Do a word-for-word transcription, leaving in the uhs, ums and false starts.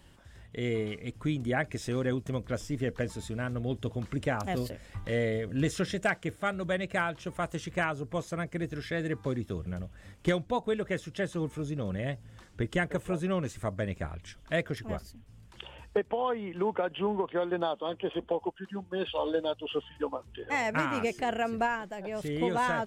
E, e quindi anche se ora è ultimo in classifica e penso sia un anno molto complicato, eh sì. eh, le società che fanno bene calcio, fateci caso, possono anche retrocedere e poi ritornano, che è un po' quello che è successo col Frosinone, eh? Perché anche a Frosinone si fa bene calcio. Eccoci qua. Eh sì. E poi Luca, aggiungo che ho allenato, anche se poco più di un mese, ho allenato suo figlio Matteo. Eh, vedi ah, che sì, carambata sì. che ho sì, scovato.